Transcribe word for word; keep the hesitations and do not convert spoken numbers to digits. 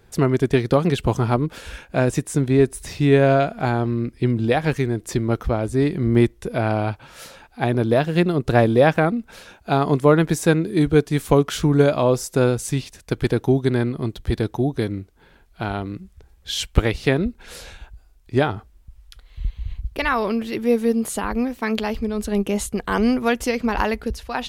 Als wir mit der Direktorin gesprochen haben, äh, sitzen wir jetzt hier ähm, im Lehrerinnenzimmer quasi mit äh, einer Lehrerin und drei Lehrern äh, und wollen ein bisschen über die Volksschule aus der Sicht der Pädagoginnen und Pädagogen ähm, sprechen. Ja. Genau, und wir würden sagen, wir fangen gleich mit unseren Gästen an. Wollt ihr euch mal alle kurz vorstellen?